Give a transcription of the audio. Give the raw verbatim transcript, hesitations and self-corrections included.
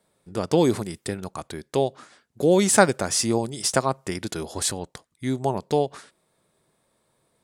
ではどういうふうに言っているのかというと、合意された仕様に従っているという保証というものと、